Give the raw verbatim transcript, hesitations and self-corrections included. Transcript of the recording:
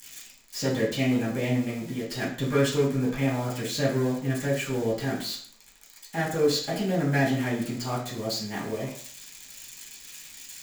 said D'Artagnan, abandoning the attempt to burst open the panel after several ineffectual attempts. Athos, I cannot imagine how you can talk to us in that way.